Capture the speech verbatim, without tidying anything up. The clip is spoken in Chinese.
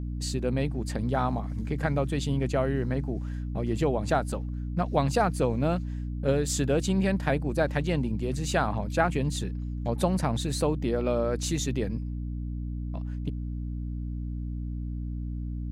使得美股承压嘛，你可以看到最新一个交易日美股、哦、也就往下走。那往下走呢，呃，使得今天台股在台积电领跌之下，哦、加权指、哦、中场是收跌了七十点。